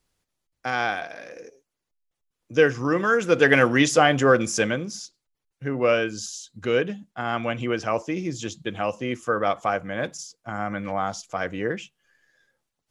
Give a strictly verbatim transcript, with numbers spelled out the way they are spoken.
uh, there's rumors that they're going to re-sign Jordan Simmons, who was good um, when he was healthy. He's just been healthy for about five minutes um, in the last five years.